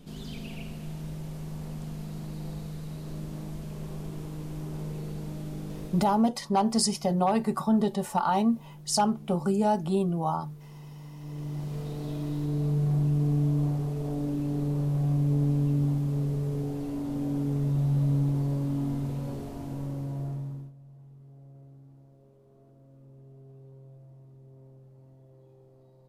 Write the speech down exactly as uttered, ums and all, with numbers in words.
Damit nannte sich der neu gegründete Verein Sampdoria Genua.